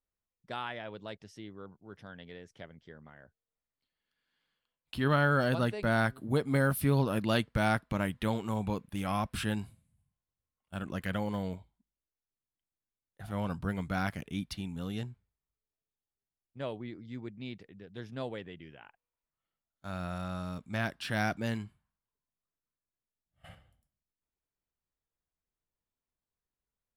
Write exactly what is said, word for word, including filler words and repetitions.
guy I would like to see re- returning. It is Kevin Kiermaier. Kiermaier, I'd One like thing... back. Whit Merrifield, I'd like back, but I don't know about the option. I don't like. I don't know if I want to bring him back at eighteen million. No, we you would need. There's no way they do that. Uh, Matt Chapman.